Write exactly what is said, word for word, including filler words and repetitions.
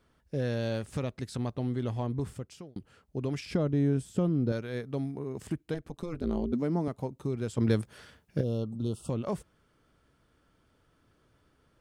Eh, för att, liksom, att de ville ha en buffertzon. Och de körde ju sönder. Eh, de flyttade ju på kurderna. Och det var ju många kurder som blev, eh, blev full upp.